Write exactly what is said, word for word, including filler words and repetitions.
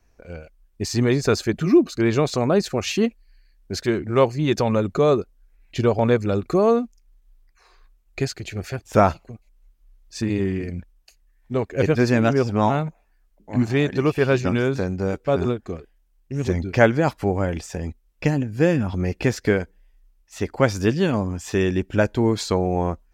Euh, et j'imagine ça se fait toujours, parce que les gens sont là, ils se font chier. Parce que leur vie étant l'alcool, tu leur enlèves l'alcool, qu'est-ce que tu vas faire? Ça. Quoi. C'est... Donc, et deuxième avertissement, buvez de l'eau ferragineuse, pas de l'alcool. C'est un deux. calvaire pour elle, c'est un calvaire. Mais qu'est-ce que... C'est quoi ce délire? C'est... Les plateaux sont...